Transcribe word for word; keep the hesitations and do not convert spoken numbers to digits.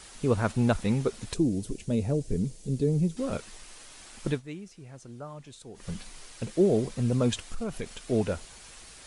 he will have nothing but the tools which may help him in doing his work. But of these he has a large assortment, and all in the most perfect order.